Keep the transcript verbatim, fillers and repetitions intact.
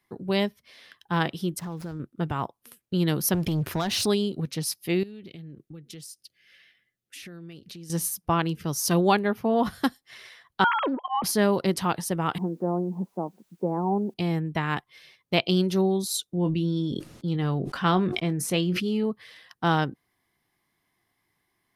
with. Uh, he tells them about, you know, something fleshly, which is food, and would just sure make Jesus' body feel so wonderful. Um, so it talks about him throwing himself down and that the angels will be, you know, come and save you. Uh,